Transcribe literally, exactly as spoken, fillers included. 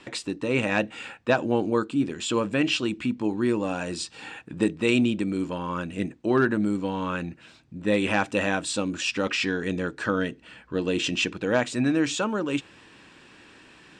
that they had, that won't work either. So eventually people realize that they need to move on. In order to move on, they have to have some structure in their current relationship with their ex. And then there's some relationships